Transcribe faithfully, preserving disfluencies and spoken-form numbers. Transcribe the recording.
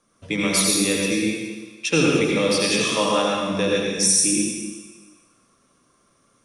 بی‌مسئولیتی؟ چرا فکر آسایش خواهرم مادرت نیستی؟